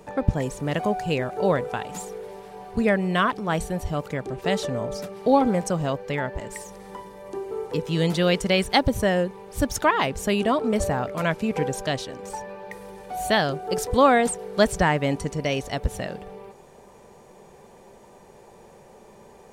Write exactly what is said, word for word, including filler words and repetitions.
replace medical care or advice. We are not licensed healthcare professionals or mental health therapists. If you enjoyed today's episode, subscribe so you don't miss out on our future discussions. So, explorers, let's dive into today's episode.